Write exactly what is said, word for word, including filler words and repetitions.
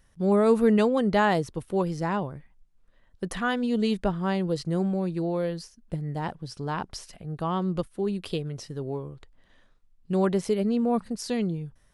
Moreover, no one dies before his hour. The time you leave behind was no more yours than that was lapsed and gone before you came into the world, nor does it any more concern you.